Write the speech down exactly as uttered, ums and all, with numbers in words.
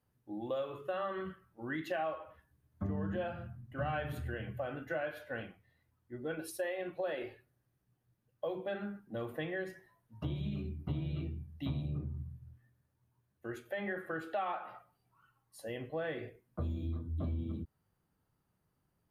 low thumb, reach out, Georgia, drive string, find the drive string. You're going to say and play, open, no fingers, D, D, D. First finger, first dot, say and play, E, E.